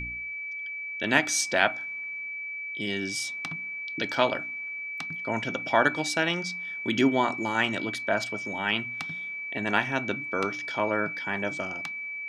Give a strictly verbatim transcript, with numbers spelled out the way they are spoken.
The next step is the color. Going to the particle settings, we do want line. It looks best with line. And then I had the birth color kind of a